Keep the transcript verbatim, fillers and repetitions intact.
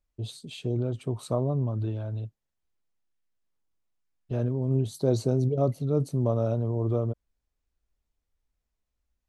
İşte şeyler çok sağlanmadı yani. Yani onu isterseniz bir hatırlatın bana. Yani orada